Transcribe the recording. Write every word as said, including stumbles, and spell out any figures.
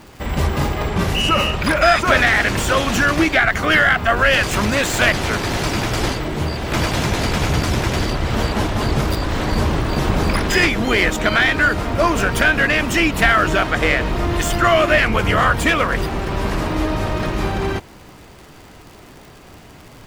Sir, yes, Up and at him, soldier! We gotta clear out the Reds from this sector! Gee whiz, Commander! Those are Tundra M G towers up ahead! Destroy them with your artillery!